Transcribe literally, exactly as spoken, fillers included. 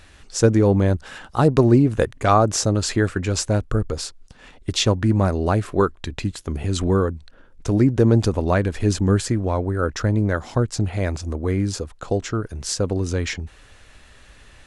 Said the old man, "I believe that God sent us here for just that purpose. It shall be my life work to teach them His word, to lead them into the light of His mercy while we are training their hearts and hands in the ways of culture and civilization."